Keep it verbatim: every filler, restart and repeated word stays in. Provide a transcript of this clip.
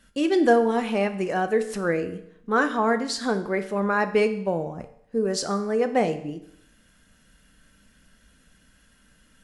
Even though I have the other three, my heart is hungry for my big boy, who is only a baby.